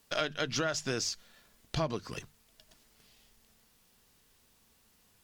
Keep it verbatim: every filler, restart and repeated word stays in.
uh, address this publicly.